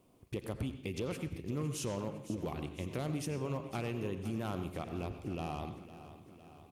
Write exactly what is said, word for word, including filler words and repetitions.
P H P e JavaScript non sono uguali, entrambi servono a rendere dinamica la, la